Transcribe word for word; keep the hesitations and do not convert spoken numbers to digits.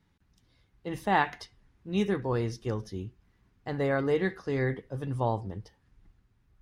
In fact, neither boy is guilty, and they are later cleared of involvement.